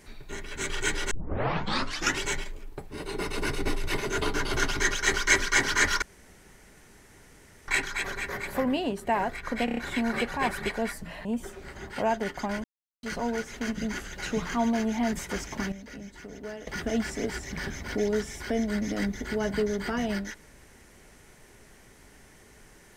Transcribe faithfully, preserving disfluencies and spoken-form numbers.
For me, is that connection with the past, because this or other coin, just always thinking through how many hands this coin into, where places, who was spending them, what they were buying.